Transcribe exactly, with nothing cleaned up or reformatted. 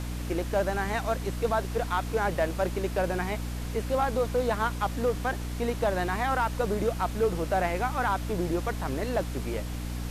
Click कर देना है और इसके बाद फिर आपको यहाँ डन पर क्लिक कर देना है। इसके बाद दोस्तों यहाँ अपलोड पर क्लिक कर देना है और आपका वीडियो अपलोड होता रहेगा और आपकी वीडियो पर थंबनेल लग चुकी है।